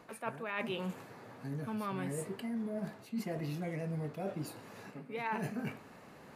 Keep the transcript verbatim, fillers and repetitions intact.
Stop wagging. I know. Oh, mama's. At the camera. She's happy she's not gonna have no more puppies. Yeah.